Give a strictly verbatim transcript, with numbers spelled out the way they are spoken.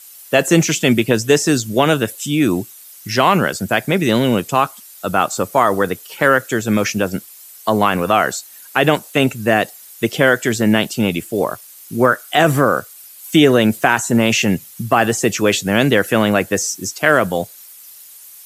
That's interesting because this is one of the few genres, in fact, maybe the only one we've talked about so far, where the character's emotion doesn't align with ours. I don't think that the characters in nineteen eighty-four were ever feeling fascination by the situation they're in. They're feeling like this is terrible.